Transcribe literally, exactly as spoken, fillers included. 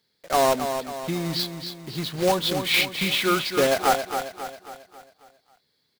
Um, he's he's worn some sh- t-shirts that I, I, I,